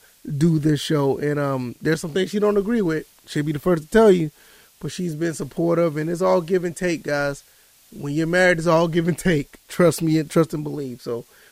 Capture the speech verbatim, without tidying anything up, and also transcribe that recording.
do this show. And um, there's some things she don't agree with. She'll be the first to tell you. But she's been supportive, and it's all give and take, guys. When you're married, it's all give and take. Trust me and trust and believe. So